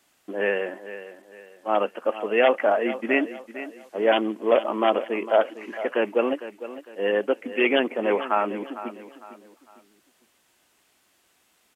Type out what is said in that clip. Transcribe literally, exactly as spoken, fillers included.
maaragtay qasabiyaalka ay dileen ayaan maaragtay ka qayb galnay dadka deegaankana waxaan